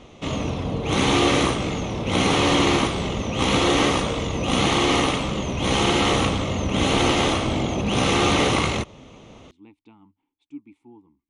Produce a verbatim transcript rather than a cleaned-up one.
Left arm stood before them.